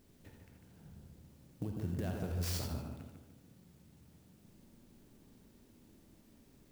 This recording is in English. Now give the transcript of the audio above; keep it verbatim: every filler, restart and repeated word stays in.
with the death of his son.